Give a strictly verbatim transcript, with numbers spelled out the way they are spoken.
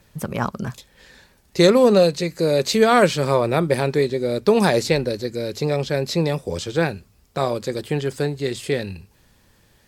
怎么样了呢？铁路呢，这个七月二十号，南北韩对这个东海线的这个金刚山青年火车站到这个军事分界线